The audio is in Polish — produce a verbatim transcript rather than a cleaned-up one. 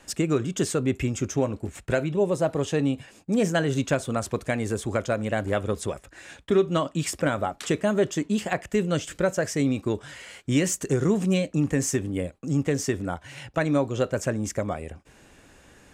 liczy sobie pięciu członków. Prawidłowo zaproszeni nie znaleźli czasu na spotkanie ze słuchaczami Radia Wrocław. Trudno, ich sprawa. Ciekawe, czy ich aktywność w pracach sejmiku jest równie intensywnie, intensywna. Pani Małgorzata Calińska-Majer.